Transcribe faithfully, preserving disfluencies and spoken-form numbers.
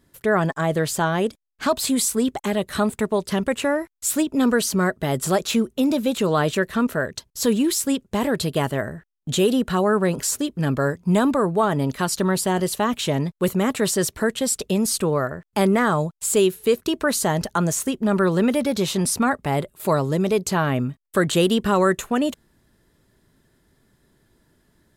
on either side helps you sleep at a comfortable temperature. Sleep Number Smart Beds let you individualize your comfort so you sleep better together. J D Power ranks Sleep Number number one in customer satisfaction with mattresses purchased in-store. And now, save fifty percent on the Sleep Number Limited Edition Smart Bed for a limited time. For J D Power twenty